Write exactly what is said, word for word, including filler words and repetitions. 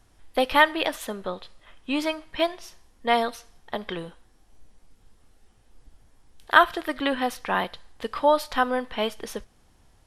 They can be assembled using pins, nails and glue. After the glue has dried, the coarse tamarind paste is applied.